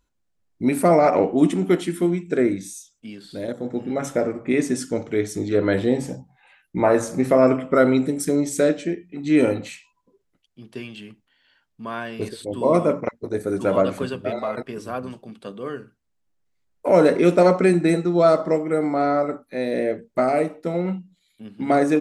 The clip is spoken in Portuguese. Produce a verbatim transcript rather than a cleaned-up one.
Me falaram, ó, o último que eu tive foi o i três, Isso. né? Foi um pouquinho mais caro do que esse, esse comprei assim de emergência, mas me falaram que para mim tem que ser um i sete e diante. Entendi. Você Mas concorda tu, para poder fazer tu trabalho roda de coisa pe- ba- faculdade? pesada no computador? Olha, eu estava aprendendo a programar é, Python, Uhum. mas eu